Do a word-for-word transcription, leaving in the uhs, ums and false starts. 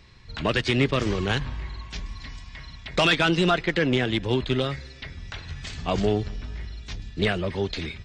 मते चिन्नी पारुनो ना तमे गांधी मार्केट निया लिभौथिल आ मु निया लगौथिली